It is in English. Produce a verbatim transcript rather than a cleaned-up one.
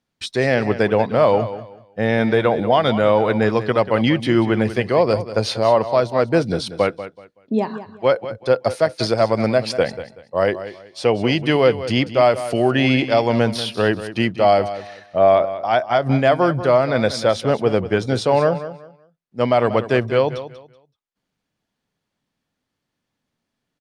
understand what they don't know, and they don't want to know, and they look it up on YouTube and they think, oh, that, that's how it applies to my business. But yeah, what effect does it have on the next thing, right? So we do a deep dive, forty elements, right? Deep dive. Uh, I, I've never done an assessment with a business owner, no matter what they've built,